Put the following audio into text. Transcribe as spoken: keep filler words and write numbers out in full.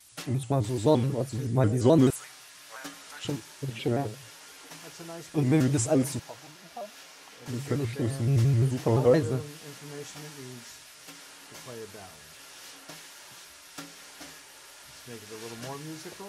Muss mal so Sonne, also mal die Sonne ist schon schön. Und wenn wir das alles super wir können eine super Reise. Let's make it a little more musical.